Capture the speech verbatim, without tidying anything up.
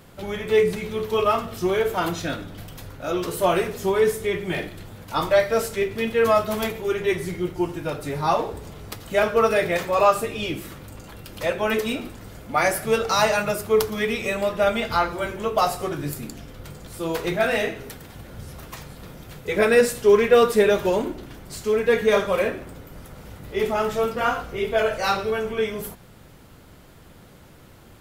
কুইরিটা execute করলাম throw এ function sorry throw এ statement আমরা একটা স্টেটমেন্টের মাধ্যমে কুইরিটা এক্সিকিউট করতে যাচ্ছি হাউ খেয়াল করে দেখেন বলা আছে ইফ এরপরে কি MySQL i underscore query এর মধ্যে আমি আর্গুমেন্ট গুলো পাস করে দিছি সো এখানে এখানে স্টোরিটা হচ্ছে এরকম স্টোরিটা খেয়াল করেন এই ফাংশনটা এই আর্গুমেন্ট গুলো ইউজ